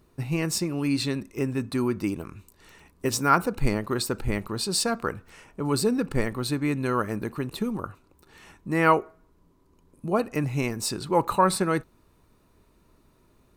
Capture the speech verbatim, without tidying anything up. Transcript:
enhancing lesion in the duodenum. It's not the pancreas. The pancreas is separate. If it was in the pancreas, it would be a neuroendocrine tumor. Now, what enhances? Well, carcinoid